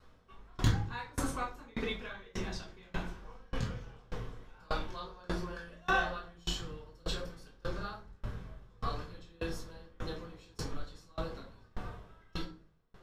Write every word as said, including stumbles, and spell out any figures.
A ako sa s chlapcami pripravujete na šampionát? Plánovali sme trénovať už od začiatku septembra, ale keďže sme neboli všetci v Bratislave, tak